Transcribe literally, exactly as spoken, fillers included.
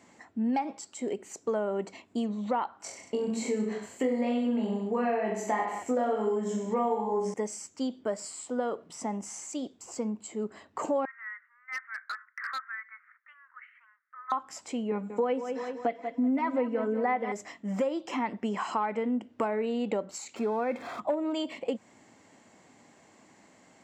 meant to explode, erupt into flaming words that flows, rolls the steepest slopes and seeps into corners never uncovered, distinguishing blocks to your voice, but never your letters. They can't be hardened, buried, obscured, only